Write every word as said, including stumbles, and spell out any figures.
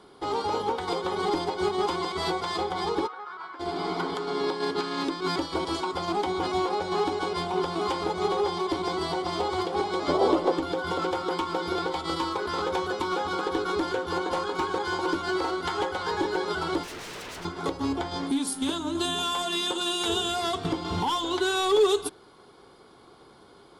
İskender yığıp aldı